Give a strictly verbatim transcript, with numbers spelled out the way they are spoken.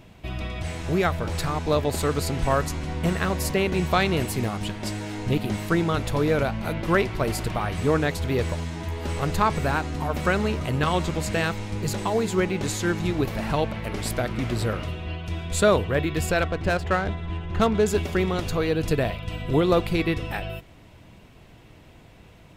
We offer top-level service and parts and outstanding financing options, making Fremont Toyota a great place to buy your next vehicle. On top of that, our friendly and knowledgeable staff is always ready to serve you with the help and respect you deserve. So, ready to set up a test drive? Come visit Fremont Toyota today. We're located at